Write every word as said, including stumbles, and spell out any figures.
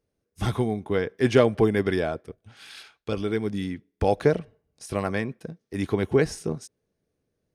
ma comunque è già un po' inebriato. Parleremo di poker, stranamente, e di come questo